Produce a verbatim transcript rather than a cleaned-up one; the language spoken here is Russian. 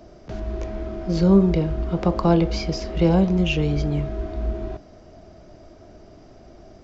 зомби апокалипсис в реальной жизни